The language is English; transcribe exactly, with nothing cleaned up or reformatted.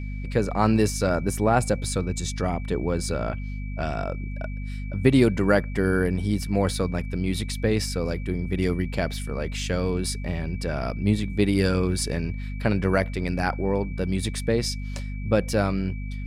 because on this uh, this last episode that just dropped, it was uh, uh, a video director, and he's more so like the music space, so like doing video recaps for like shows and uh, music videos and kind of directing in that world, the music space. But um,